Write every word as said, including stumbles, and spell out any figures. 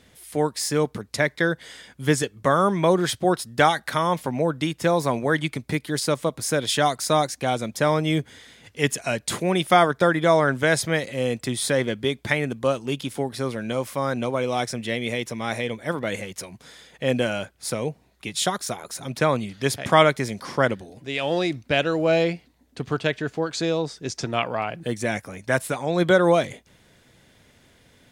fork seal protector. Visit berm motorsports dot com for more details on where you can pick yourself up a set of shock socks. Guys, I'm telling you, it's a twenty-five or thirty dollars investment, and to save a big pain in the butt. Leaky fork seals are no fun. Nobody likes them. Jamie hates them. I hate them. Everybody hates them. And uh, so get shock socks. I'm telling you, this hey, product is incredible. The only better way to protect your fork seals is to not ride. Exactly. That's the only better way.